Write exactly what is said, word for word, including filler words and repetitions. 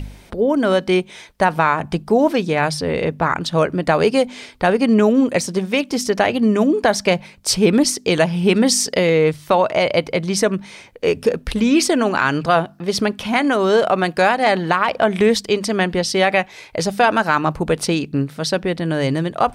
bruge noget af det, der var det gode ved jeres øh, barns hold, men der er jo ikke, der er jo ikke nogen, altså det vigtigste, der er ikke nogen, der skal tæmmes eller hæmmes øh, for at, at, at ligesom øh, please nogle andre. Hvis man kan noget, og man gør det af leg og lyst, indtil man bliver cirka, altså før man rammer puberteten, for så bliver det noget andet, men op